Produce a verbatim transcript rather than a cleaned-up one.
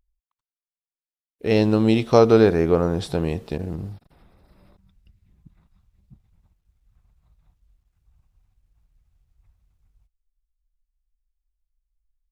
E non mi ricordo le regole, onestamente.